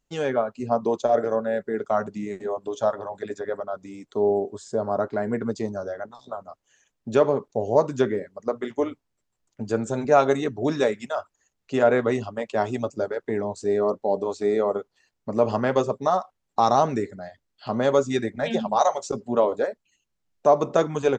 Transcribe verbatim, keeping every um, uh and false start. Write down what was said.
होएगा कि हाँ दो चार घरों ने पेड़ काट दिए और दो चार घरों के लिए जगह बना दी तो उससे हमारा क्लाइमेट में चेंज आ जाएगा। ना ना ना, जब बहुत जगह मतलब बिल्कुल जनसंख्या अगर ये भूल जाएगी ना कि अरे भाई हमें क्या ही मतलब है पेड़ों से और पौधों से, और मतलब हमें बस अपना आराम देखना है, हमें बस ये देखना है कि हम्म। हमारा मकसद पूरा हो जाए, तब तक मुझे